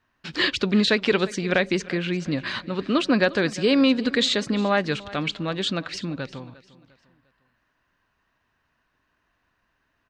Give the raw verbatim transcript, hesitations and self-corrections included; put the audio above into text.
чтобы не шокироваться европейской жизнью. Но вот нужно готовиться. Я имею в виду, конечно, сейчас не молодежь, потому что молодежь, она ко всему готова.